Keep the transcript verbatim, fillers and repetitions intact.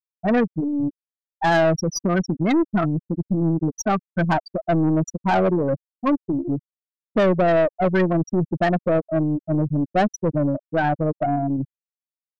energy as a source of income for the community itself, perhaps a municipality or a county, so that everyone sees the benefit and, and is invested in it rather than